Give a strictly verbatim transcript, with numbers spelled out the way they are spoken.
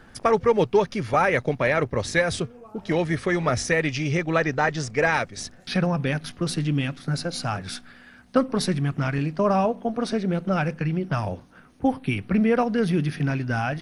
Para o promotor que vai acompanhar o processo, o que houve foi uma série de irregularidades graves. Serão abertos procedimentos necessários, tanto procedimento na área eleitoral como procedimento na área criminal. Por quê? Primeiro, ao desvio de finalidade.